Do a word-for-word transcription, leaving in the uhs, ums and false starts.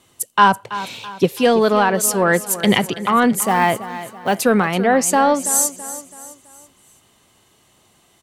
up, you feel a little out of sorts. And at the onset, let's remind ourselves